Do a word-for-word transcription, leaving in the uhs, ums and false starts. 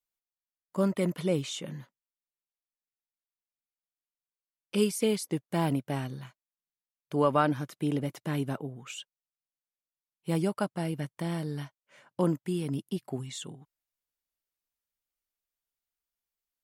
Contemplation. Ei seesty pääni päällä, tuo vanhat pilvet päivä uus. Ja joka päivä täällä on pieni ikuisuus.